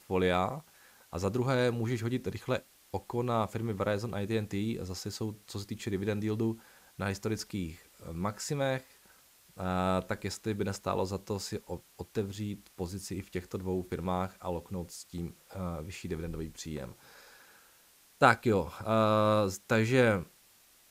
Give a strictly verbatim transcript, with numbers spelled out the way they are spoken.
portfolia. A za druhé můžeš hodit rychle oko na firmy Verizon a A T and T a zase jsou, co se týče dividend yieldu, na historických maximech. Uh, tak jestli by nestálo za to si otevřít pozici i v těchto dvou firmách a loknout s tím uh, vyšší dividendový příjem. Tak jo, uh, takže